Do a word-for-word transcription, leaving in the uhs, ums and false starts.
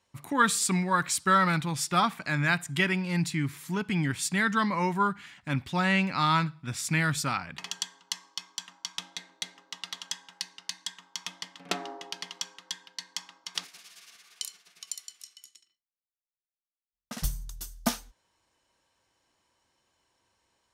Of course, some more experimental stuff, and that's getting into flipping your snare drum over and playing on the snare side.